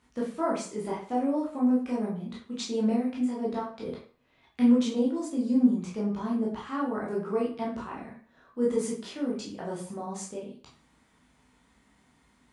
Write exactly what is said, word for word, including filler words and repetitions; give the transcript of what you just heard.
The first is that federal form of government which the Americans have adopted, and which enables the Union to combine the power of a great empire with the security of a small state.